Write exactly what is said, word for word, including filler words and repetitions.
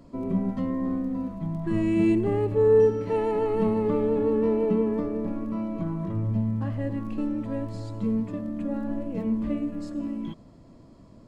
They never cared. I had a king dressed in drip dry and paisley.